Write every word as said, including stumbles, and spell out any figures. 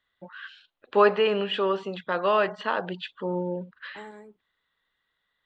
Poder ir num show assim de pagode, sabe? Tipo, Ai,